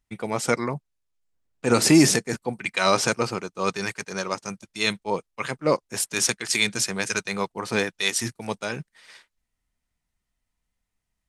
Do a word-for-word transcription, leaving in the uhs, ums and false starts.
ni cómo hacerlo. Pero sí, sé que es complicado hacerlo, sobre todo tienes que tener bastante tiempo. Por ejemplo, este, sé que el siguiente semestre tengo curso de tesis como tal.